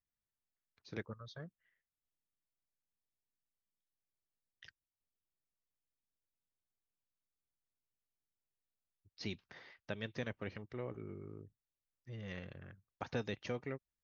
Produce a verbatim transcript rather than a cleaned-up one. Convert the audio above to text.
¿Se le conoce? Sí. También tienes, por ejemplo, el, eh, pastel de choclo.